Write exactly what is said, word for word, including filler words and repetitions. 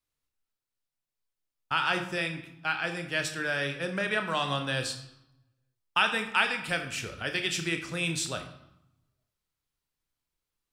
I, I think I think yesterday, and maybe I'm wrong on this, I think I think Kevin should. I think it should be a clean slate.